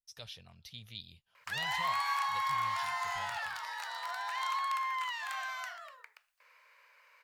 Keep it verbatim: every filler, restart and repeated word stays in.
discussion on T V went off the tangent to politics.